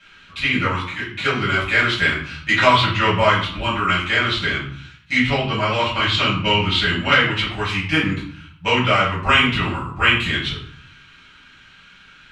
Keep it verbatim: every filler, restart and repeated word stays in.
team that was killed in Afghanistan because of Joe Biden's blunder in Afghanistan. He told them, I lost my son Bo the same way, which of course he didn't. Bo died of a brain tumor, brain cancer.